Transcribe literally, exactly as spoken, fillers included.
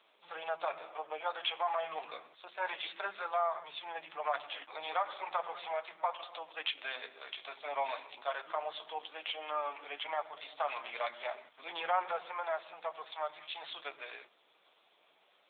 străinătate, o perioadă ceva mai lungă, să se înregistreze la misiunile diplomatice. În Irak sunt aproximativ patru sute optzeci de cetățeni români, din care cam o sută optzeci în regiunea Kurdistanului irakian. În Iran, de asemenea, sunt aproximativ cinci sute de